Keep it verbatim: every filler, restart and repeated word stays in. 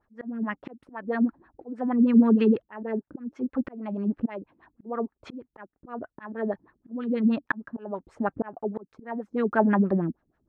Zama kept them, Zamani Moli, and I'm planting putting in play. One tea, a pub, and brother, Mulgani, and Column, Slap, a wood, that was no government.